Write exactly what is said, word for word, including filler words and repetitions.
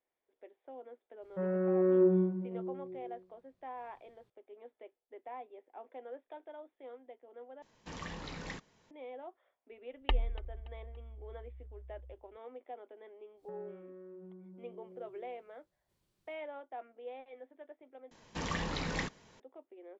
personas, pero no digo para mí, sino como que las cosas están en los pequeños de detalles, aunque no descarto la opción de que una buena dinero, vivir bien, no tener ninguna dificultad económica, no tener ningún ningún problema, pero también no se trata simplemente. ¿Tú qué opinas?